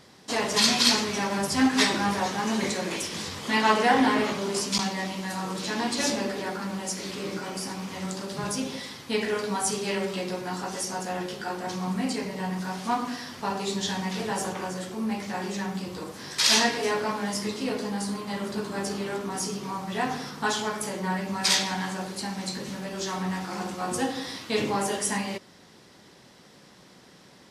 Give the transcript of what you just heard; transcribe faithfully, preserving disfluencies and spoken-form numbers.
Ջարձանային համերավազության քրեական վճռեց։ Մեղադրյալն Արև Բորիսիմալյանի մեղավորությանը չէ, որ քրեական ունեցքերի քառասուններորդ հոդվածի երկրորդ մասի երրորդ կետով նախատեսված արարքի կատարման մեջ եւ նրա նկատմամբ պատիժ նշանակել ազատազրկում մեկ տարի ժամկետով։ Բնակ քրեական ունեցքերի յոթանասունիններորդ հոդվածի երրորդ մասի հիման վրա հաշվարկցել Նարեկ Մարյանյան ազատության մեջ գտնվելու ժամանակահատվածը երկու հազար քսաներեք